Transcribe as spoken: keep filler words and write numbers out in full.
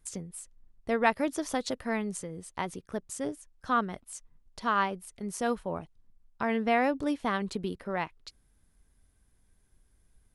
instance, the records of such occurrences as eclipses, comets, tides, and so forth are invariably found to be correct.